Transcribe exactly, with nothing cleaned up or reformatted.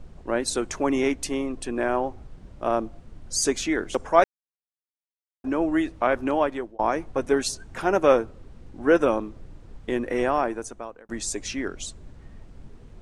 right? So twenty eighteen to now, um, six years. So price, no re I have no idea why, but there's kind of a rhythm in A I that's about every six years.